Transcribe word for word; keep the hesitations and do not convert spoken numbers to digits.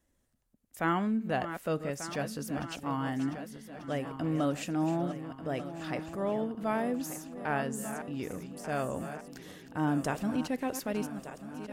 found that focus just as much on like emotional, like hype girl vibes as you. So um, definitely check out Sweaty